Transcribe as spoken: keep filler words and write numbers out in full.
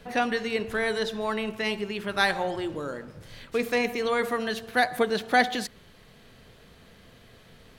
Come to thee in prayer this morning, thank thee for thy holy word. We thank thee, Lord, for this, pre- for this precious